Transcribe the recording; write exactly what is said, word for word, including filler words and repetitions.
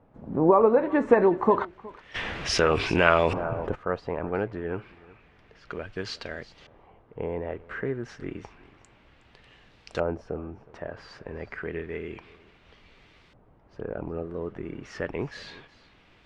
Well, the literature said it'll cook. So now, the first thing I'm going to do is go back to the start. And I previously done some tests, and I created a, so I'm going to load the settings.